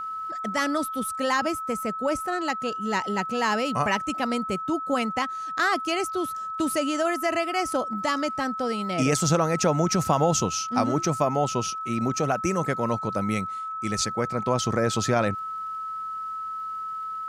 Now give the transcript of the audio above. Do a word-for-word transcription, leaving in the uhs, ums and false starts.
danos tus claves, te secuestran la, la, la clave y ah. prácticamente tu cuenta. Ah, ¿quieres tus, tus seguidores de regreso? Dame tanto dinero. Y eso se lo han hecho a muchos famosos, uh-huh. a muchos famosos y muchos latinos que conozco también. Y les secuestran todas sus redes sociales.